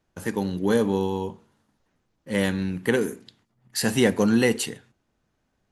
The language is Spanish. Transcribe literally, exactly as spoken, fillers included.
hace con huevo. Em, creo se hacía con leche,